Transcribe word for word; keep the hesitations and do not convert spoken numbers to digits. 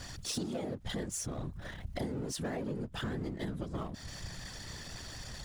She had a pencil and was writing upon an envelope.